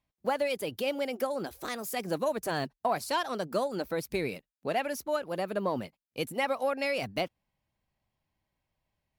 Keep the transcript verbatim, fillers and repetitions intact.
Whether it's a game-winning goal in the final seconds of overtime or a shot on the goal in the first period. Whatever the sport, whatever the moment. It's never ordinary at Bet.